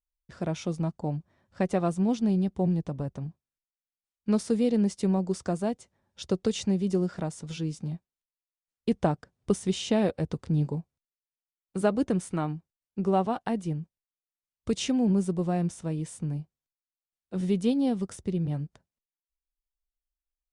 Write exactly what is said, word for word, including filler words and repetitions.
хорошо знаком, хотя, возможно, и не помнит об этом. Но с уверенностью могу сказать, что точно видел их раз в жизни. Итак, посвящаю эту книгу забытым снам. Глава один. Почему мы забываем свои сны? Введение в эксперимент.